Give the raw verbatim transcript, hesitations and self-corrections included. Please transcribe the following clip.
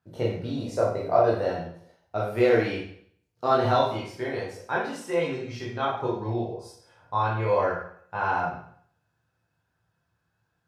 can be something other than a very unhealthy experience. I'm just saying that you should not put rules on your um,